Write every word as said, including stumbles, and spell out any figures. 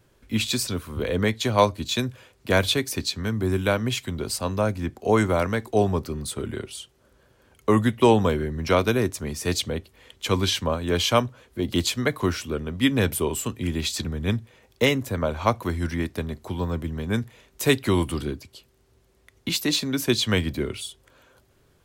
İşçi sınıfı ve emekçi halk için gerçek seçimin belirlenmiş günde sandığa gidip oy vermek olmadığını söylüyoruz. Örgütlü olmayı ve mücadele etmeyi seçmek, çalışma, yaşam ve geçinme koşullarını bir nebze olsun iyileştirmenin, en temel hak ve hürriyetlerini kullanabilmenin tek yoludur dedik. İşte şimdi seçime gidiyoruz.